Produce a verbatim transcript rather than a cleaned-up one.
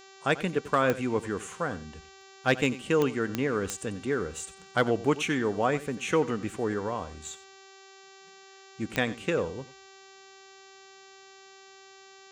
I can deprive you of your friend. I can kill your nearest and dearest. I will butcher your wife and children before your eyes. You can kill